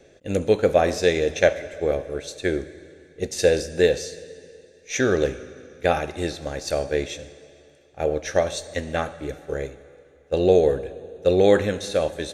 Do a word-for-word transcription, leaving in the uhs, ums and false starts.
In the book of Isaiah, chapter twelve, verse two, it says this, "Surely God is my salvation. I will trust and not be afraid. The Lord, the Lord himself is